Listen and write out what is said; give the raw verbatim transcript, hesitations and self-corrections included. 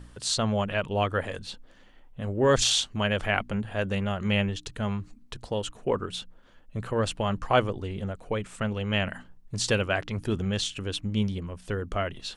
somewhat at loggerheads. And worse might have happened had they not managed to come to close quarters and correspond privately in a quite friendly manner, instead of acting through the mischievous medium of third parties.